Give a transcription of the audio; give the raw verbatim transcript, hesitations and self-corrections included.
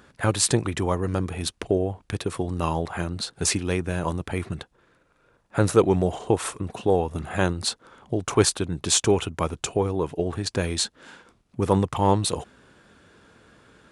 How distinctly do I remember his poor, pitiful, gnarled hands as he lay there on the pavement. Hands that were more hoof and claw than hands, all twisted and distorted by the toil of all his days, with on the palms a